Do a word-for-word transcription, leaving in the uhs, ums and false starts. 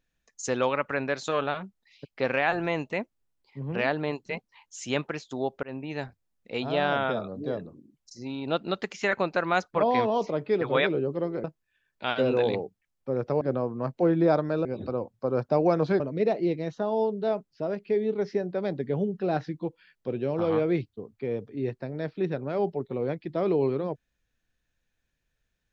se logra prender sola, que realmente, Ujú. realmente siempre estuvo prendida. Ah, Ella, entiendo, entiendo. sí, no, no te quisiera contar más No, porque no, te tranquilo, voy a... tranquilo. Yo creo que, Ándale. pero, pero está bueno que no, no spoileármela, que- pero, pero está bueno, sí. Bueno, mira, y en esa onda, ¿sabes qué vi recientemente? Que es un clásico, pero yo no lo había Ajá. visto, que, y está en Netflix de nuevo porque lo habían quitado y lo volvieron a